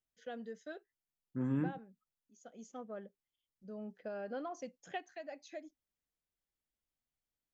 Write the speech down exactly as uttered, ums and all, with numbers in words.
flammes de feu, mmh. bam, il s'envole. Donc, euh, non, non, c'est très, très d'actualité.